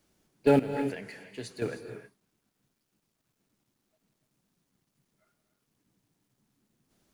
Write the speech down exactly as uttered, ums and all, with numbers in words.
Don't overthink. Just do it.